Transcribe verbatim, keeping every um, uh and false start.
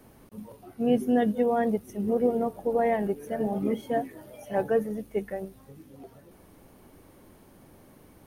Mu izina ry uwanditse inkuru no kuba yanditse mu mpushya zihagaze ziteganywa